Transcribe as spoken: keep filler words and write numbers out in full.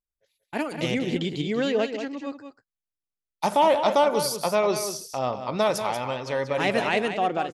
I don't. Did you, did you, did you really like the Jungle Book? I thought I thought it was I thought it was. Um, I'm not as high on it as everybody. I haven't I haven't thought about it